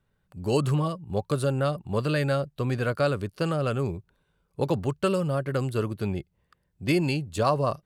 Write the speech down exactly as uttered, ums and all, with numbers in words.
గోధుమ, మొక్కజొన్న మొదలైన తొమ్మిది రకాల విత్తనాలను ఒక బుట్టలో నాటడం జరుగుతుంది, దీన్ని జావా